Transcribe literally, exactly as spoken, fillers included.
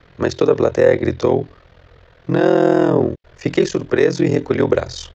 mas toda a plateia gritou: "Não!". Fiquei surpreso e recolhi o braço.